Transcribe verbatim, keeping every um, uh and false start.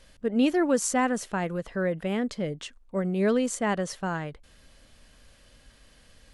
But neither was satisfied with her advantage, or nearly satisfied.